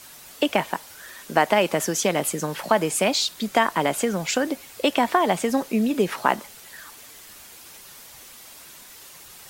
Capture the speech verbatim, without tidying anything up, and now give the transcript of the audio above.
et Kapha. Vata est associé à la saison froide et sèche, Pitta à la saison chaude et Kapha à la saison humide et froide.